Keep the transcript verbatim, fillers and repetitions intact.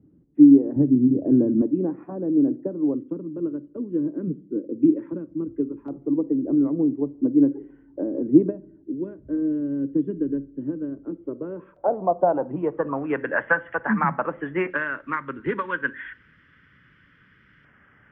في هذه المدينة حالة من الكر والفر بلغت أوجها أمس بإحراق مركز الحرس الوطني للأمن العمومي في وسط مدينة الهيبة، وتجددت هذا الصباح. المطالب هي تنموية بالأساس، فتح معبر راس جديد معبر الهيبة وزن